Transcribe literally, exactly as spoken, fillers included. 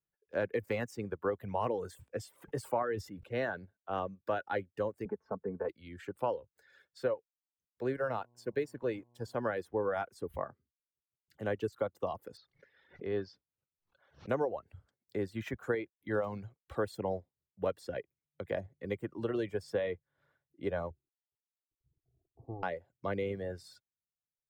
advancing the broken model as as, as far as he can, um, but I don't think it's something that you should follow. So believe it or not, so basically to summarize where we're at so far, and I just got to the office, is number one is you should create your own personal website, okay? And it could literally just say, you know, hi, my name is